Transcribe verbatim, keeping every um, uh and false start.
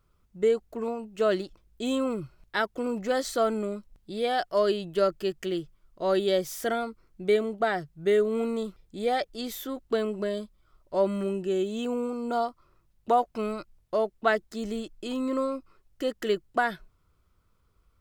Bekrung joli iung akrung juesonu ye oijo kekle oyesram bemgba bewuni ye isu kpengben omunge iung no kpokun okpakili inyun keklekpa.